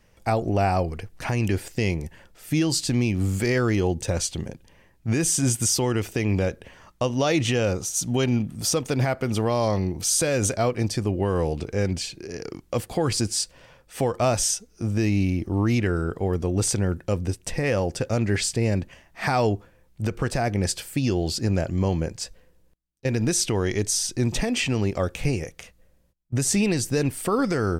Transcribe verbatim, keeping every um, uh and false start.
out loud kind of thing feels to me very Old Testament. This is the sort of thing that Elijah, when something happens wrong, says out into the world. And of course, it's for us, the reader or the listener of the tale, to understand how the protagonist feels in that moment. And in this story, it's intentionally archaic. The scene is then further